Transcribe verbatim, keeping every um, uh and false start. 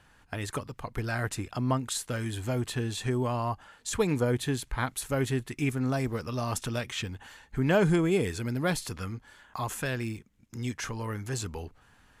And he's got the popularity amongst those voters who are swing voters, perhaps voted even Labour at the last election, who know who he is. I mean, the rest of them are fairly neutral or invisible.